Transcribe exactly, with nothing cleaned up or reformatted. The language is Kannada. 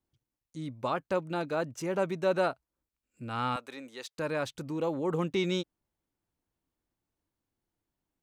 ಈ ಬಾತ್ಟಬ್ನ್ಯಾಗ ಜೇಡ ಬಿದ್ದದ ನಾ ಅದ್ರಿಂದ್ ಎಷ್ಟರೆ ಅಷ್ಟ್ ದೂರ ಓಡ್ಹೊಂಟಿನಿ.